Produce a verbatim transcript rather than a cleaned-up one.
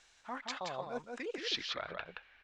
Our Tom, a thief, she cried.